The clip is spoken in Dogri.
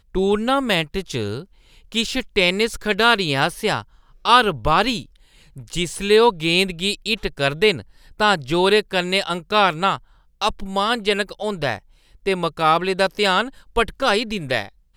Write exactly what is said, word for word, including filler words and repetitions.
टूर्नामैंट च किश टेनिस खढारियें आसेआ हर बारी जिसलै ओह् गेंद गी हिट करदे न तां जोरै कन्नै हंकारना अपमानजनक होंदा ऐ ते मकाबले दा ध्यान भटकाई दिंदा ऐ।